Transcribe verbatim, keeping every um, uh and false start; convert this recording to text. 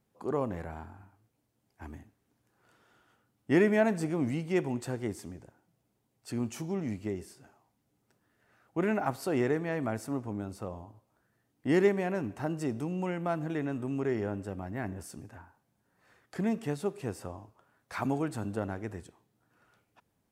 끌어내라. 아멘. 예레미야는 지금 위기에 봉착해 있습니다. 지금 죽을 위기에 있어요. 우리는 앞서 예레미야의 말씀을 보면서 예레미야는 단지 눈물만 흘리는 눈물의 예언자만이 아니었습니다. 그는 계속해서 감옥을 전전하게 되죠.